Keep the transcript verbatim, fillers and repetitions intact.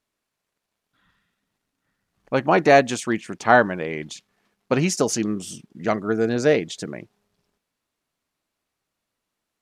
Like, my dad just reached retirement age, but he still seems younger than his age to me.